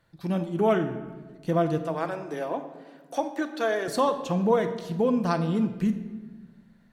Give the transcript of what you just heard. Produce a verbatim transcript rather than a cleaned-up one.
구년 일월 개발됐다고 하는데요. 컴퓨터에서 정보의 기본 단위인 빗,